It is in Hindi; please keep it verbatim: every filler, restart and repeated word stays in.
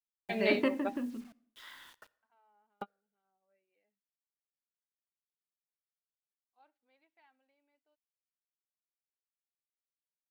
नहीं होगा। हाँ, हाँ, हाँ, वही है। और मेरी फैमिली में तो